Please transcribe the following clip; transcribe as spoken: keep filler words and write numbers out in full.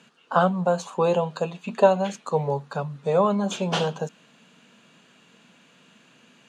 Ambas fueron calificadas como campeonas en natación.